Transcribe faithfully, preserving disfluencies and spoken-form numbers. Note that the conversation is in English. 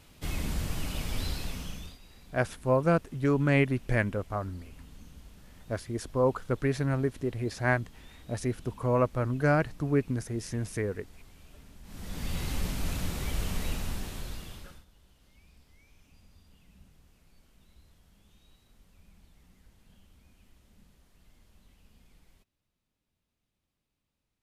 As for that, you may depend upon me. As he spoke, the prisoner lifted his hand as if to call upon God to witness his sincerity.